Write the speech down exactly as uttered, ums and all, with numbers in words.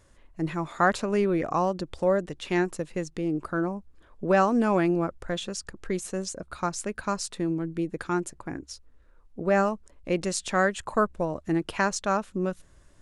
and how heartily we all deplored the chance of his being colonel, well knowing what precious caprices of costly costume would be the consequence. Well, a discharged corporal in a cast-off muff